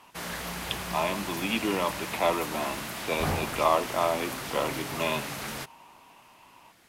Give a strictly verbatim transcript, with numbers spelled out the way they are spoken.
I am the leader of the caravan, said a dark-eyed, bearded man.